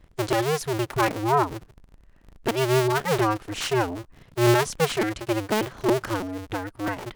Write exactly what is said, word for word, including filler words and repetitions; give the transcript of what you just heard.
the judges will be quite wrong. But if you want a dog for show, you must be sure to get a good whole-colored dark red.